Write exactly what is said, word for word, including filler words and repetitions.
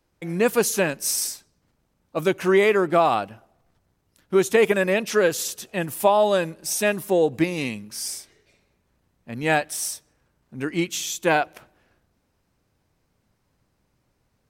magnificence of the Creator God, who has taken an interest in fallen, sinful beings. And yet, under each step,